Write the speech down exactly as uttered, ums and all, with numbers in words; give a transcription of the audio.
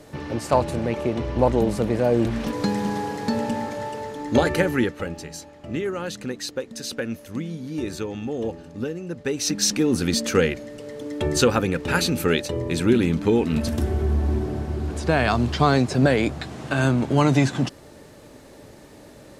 and started making models of his own. Like every apprentice, Neeraj can expect to spend three years or more learning the basic skills of his trade. So having a passion for it is really important. Today I'm trying to make um, one of these